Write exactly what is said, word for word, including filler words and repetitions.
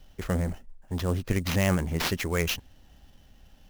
from him until he could examine his situation.